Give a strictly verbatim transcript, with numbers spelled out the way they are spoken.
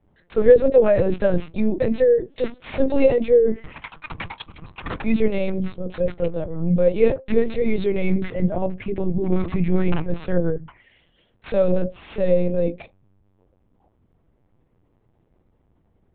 So here's what the whitelist does. You enter, just simply enter usernames. Oops, I spelled that wrong. But yeah, you enter usernames and all the people who want to join the server. So let's say, like,